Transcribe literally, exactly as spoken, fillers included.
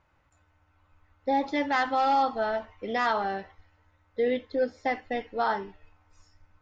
The engine ran for over an hour, doing two separate runs.